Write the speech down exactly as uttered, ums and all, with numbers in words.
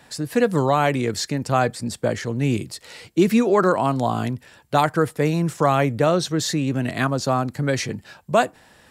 So they fit a variety of skin types and special needs. If you order online, Doctor Fane Frye does receive an Amazon commission, but